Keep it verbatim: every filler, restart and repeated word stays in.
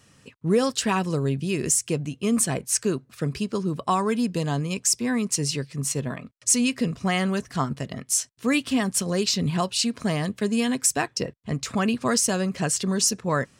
Real traveler reviews give the inside scoop from people who've already been on the experiences you're considering, so you can plan with confidence. Free cancellation helps you plan for the unexpected, and twenty-four seven customer support